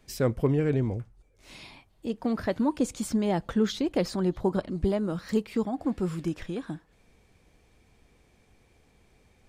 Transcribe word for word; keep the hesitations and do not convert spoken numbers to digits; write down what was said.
C'est un premier élément. Et concrètement, qu'est-ce qui se met à clocher ? Quels sont les problèmes récurrents qu'on peut vous décrire ?